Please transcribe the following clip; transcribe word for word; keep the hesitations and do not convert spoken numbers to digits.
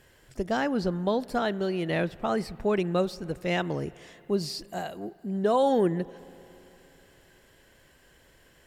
The guy was a multi-millionaire, was probably supporting most of the family, was uh, known